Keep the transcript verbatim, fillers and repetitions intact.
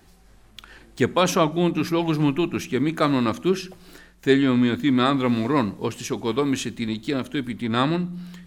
Και πάσο ακούουν τους λόγους μου τούτους και μη κάνουν αυτούς, θέλει ομοιωθεί με άνδρα μωρών, ώστε ισοκοδόμησε την οικία αυτού επί την άμμον